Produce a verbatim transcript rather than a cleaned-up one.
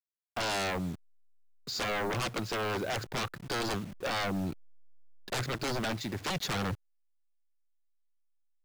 Um, so what happens there is X-Pac does um, X-Pac does eventually defeat Chyna.